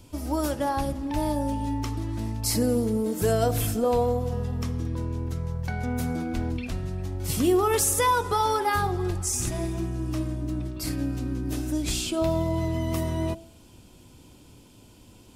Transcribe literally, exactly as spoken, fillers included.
Would I nail you to the floor? If you were a sailboat, I would sail you to the shore.